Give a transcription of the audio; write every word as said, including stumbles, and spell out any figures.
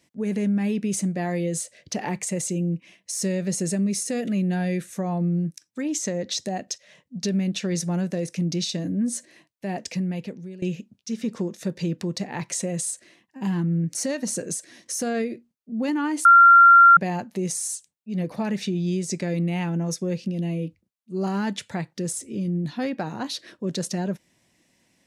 where there may be some barriers to accessing services. And we certainly know from research that dementia is one of those conditions that can make it really difficult for people to access um, services. So when I about this, you know, quite a few years ago now, and I was working in a large practice in Hobart, or just out of